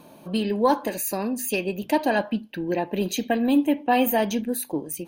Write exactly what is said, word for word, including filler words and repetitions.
Bill Watterson si è dedicato alla pittura, principalmente paesaggi boscosi.